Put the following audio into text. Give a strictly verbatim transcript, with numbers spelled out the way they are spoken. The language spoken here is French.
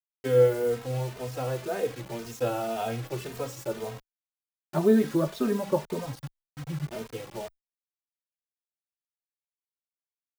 euh, qu'on, qu'on s'arrête là et puis qu'on se dise à, à une prochaine fois si ça doit. Ah oui, oui, il faut absolument qu'on recommence. Ok, bon.